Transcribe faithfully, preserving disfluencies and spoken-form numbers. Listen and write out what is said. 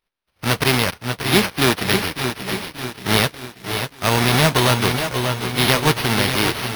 Например, есть ли у тебя дети? Нет, нет. А у меня была дочь, и я очень надеюсь,